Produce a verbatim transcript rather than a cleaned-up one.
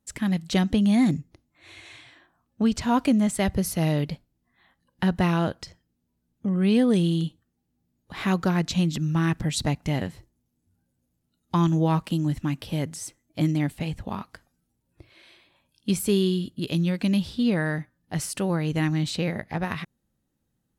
It's kind of jumping in. We talk in this episode about really how God changed my perspective on walking with my kids in their faith walk. You see, and you're going to hear a story that I'm going to share about how